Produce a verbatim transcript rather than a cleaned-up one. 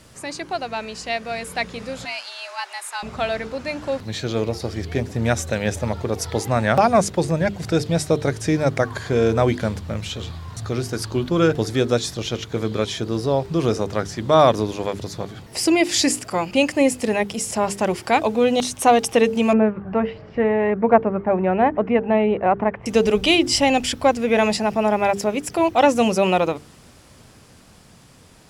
W sensie podoba mi się, bo jest taki duży i ładne są kolory budynków. Myślę, że Wrocław jest pięknym miastem. Jestem akurat z Poznania. Dla nas poznaniaków to jest miasto atrakcyjne tak na weekend, powiem szczerze. Skorzystać z kultury, pozwiedzać troszeczkę, wybrać się do zoo. Dużo jest atrakcji, bardzo dużo we Wrocławiu. W sumie wszystko. Piękny jest rynek i cała Starówka. Ogólnie całe cztery dni mamy dość bogato wypełnione. Od jednej atrakcji do drugiej. Dzisiaj na przykład wybieramy się na Panoramę Racławicką oraz do Muzeum Narodowego.